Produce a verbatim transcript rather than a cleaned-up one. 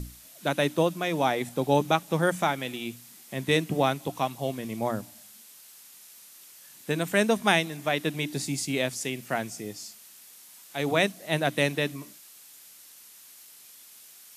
that I told my wife to go back to her family and didn't want to come home anymore. Then a friend of mine invited me to C C F Saint Francis. I went and attended